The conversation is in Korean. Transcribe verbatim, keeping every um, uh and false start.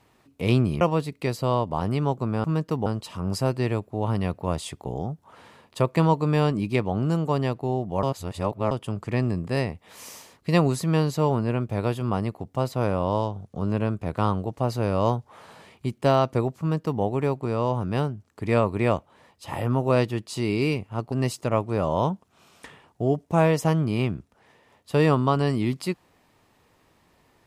A님, 할아버지께서 많이 먹으면 하면 또 뭔 장사 되려고 하냐고 하시고, 적게 먹으면 이게 먹는 거냐고 멀어서 좀 그랬는데 그냥 웃으면서 오늘은 배가 좀 많이 고파서요. 오늘은 배가 안 고파서요. 이따 배고프면 또 먹으려고요 하면 그려 그려 잘 먹어야 좋지 하고 끝내시더라고요. 오팔사님, 저희 엄마는 일찍